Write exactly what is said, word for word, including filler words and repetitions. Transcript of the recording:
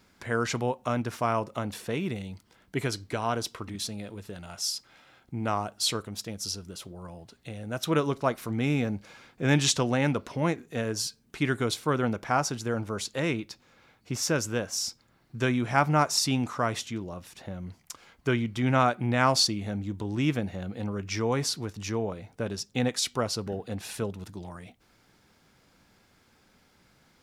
perishable, undefiled, unfading, because God is producing it within us, not circumstances of this world. And that's what it looked like for me. And, and then just to land the point, as Peter goes further in the passage there in verse eight, he says this: though you have not seen Christ, you loved him. Though you do not now see him, you believe in him and rejoice with joy that is inexpressible and filled with glory.